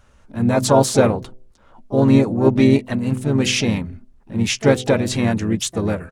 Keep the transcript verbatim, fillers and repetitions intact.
and that's all settled. Only it will be an infamous shame." And he stretched out his hand to reach the letter.